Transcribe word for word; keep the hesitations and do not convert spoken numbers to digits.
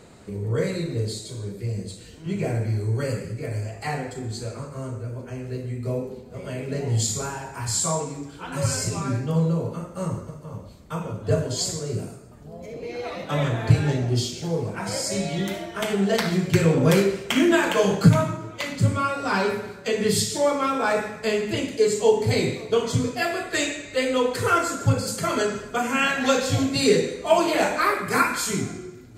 Readiness to revenge. You got to be ready. You got to have an attitude to say, uh-uh, devil, I ain't letting you go. I ain't letting you slide. I saw you. I, I see you. No, no, uh-uh, uh-uh. I'm a devil slayer. I'm a demon destroyer. I see you. I ain't letting you get away. You're not going to come into my life and destroy my life and think it's okay. Don't you ever think there ain't no consequences coming behind what you did. Oh, yeah, I got you.